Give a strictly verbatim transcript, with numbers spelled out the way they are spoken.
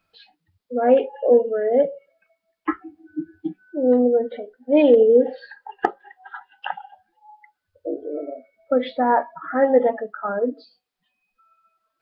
right over it. And then we're going to take these and we're going to push that behind the deck of cards.